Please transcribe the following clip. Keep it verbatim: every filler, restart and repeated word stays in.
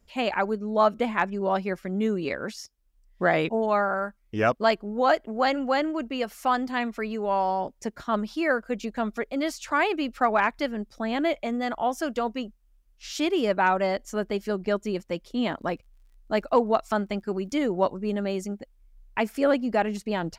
hey, I would love to have you all here for New Year's. Right. Or yep. like what, when, when would be a fun time for you all to come here? Could you come for, and just try and be proactive and plan it. And then also don't be shitty about it so that they feel guilty if they can't. Like, like, oh, what fun thing could we do? What would be an amazing thing? I feel like you got to just be on